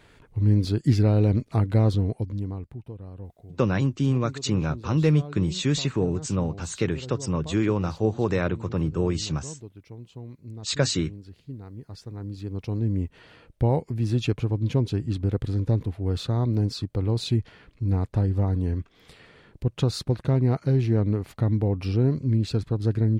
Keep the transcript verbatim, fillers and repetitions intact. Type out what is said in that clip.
pomiędzy Izraelem a Gazą od niemal półtora roku. コビドナインティーン ワクチンがパンデミックに終止符を打つのを助ける一つの重要な方法であることに同意します。しかし、po wizycie przewodniczącej Izby Reprezentantów U S A Nancy Pelosi na Tajwanie. Podczas spotkania ASEAN w Kambodży minister spraw zagranicznych